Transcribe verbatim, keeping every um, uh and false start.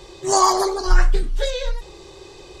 All of what I can feel.